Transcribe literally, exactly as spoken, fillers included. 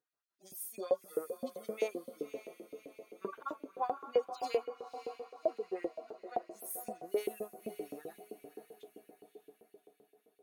isi ọhụrụ iji mee ihe ma akwụkwọ mechie o debere akwụkwọ isii n'elu ibe ya.